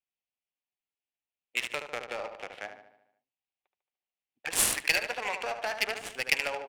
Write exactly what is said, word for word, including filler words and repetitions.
يستكتر ده أكتر، فاهم؟ بس الكلام ده في المنطقة بتاعتي بس، لكن لو